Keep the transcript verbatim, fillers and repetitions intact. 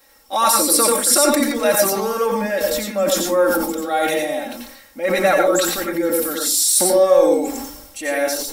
Awesome. So for some people, that's a little bit too much work with the right hand. Maybe that works pretty good for slow jazz.